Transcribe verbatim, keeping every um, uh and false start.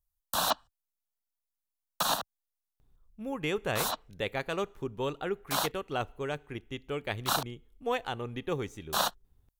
মোৰ দেউতাই ডেকাকালত ফুটবল আৰু ক্ৰিকেটত লাভ কৰা কৃতিত্বৰ কাহিনী শুনি মই আনন্দিত হৈছিলোঁ।